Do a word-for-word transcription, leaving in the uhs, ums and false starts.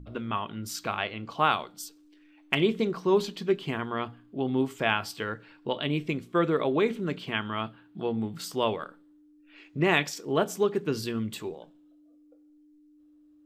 of the mountain, sky, and clouds. Anything closer to the camera will move faster, while anything further away from the camera will move slower. Next, let's look at the zoom tool.